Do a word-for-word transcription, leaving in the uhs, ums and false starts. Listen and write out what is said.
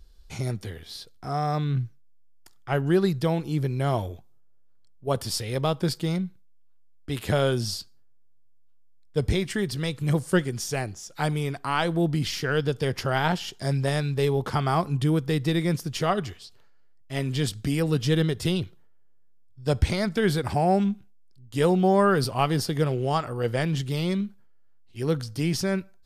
Panthers. Um, I really don't even know what to say about this game because the Patriots make no friggin' sense. I mean, I will be sure that they're trash, and then they will come out and do what they did against the Chargers and just be a legitimate team. The Panthers at home, Gilmore is obviously going to want a revenge game. He looks decent.